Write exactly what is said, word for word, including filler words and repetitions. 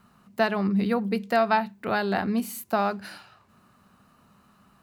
om hur jobbigt det har varit och alla misstag.